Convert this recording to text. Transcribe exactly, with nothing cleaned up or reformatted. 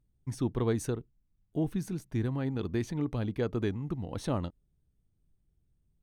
Supervisor ഓഫീസിൽ സ്ഥിരമായി നിർദ്ദേശങ്ങൾ പാലിക്കാത്തത് എന്ത് മോശാണ്.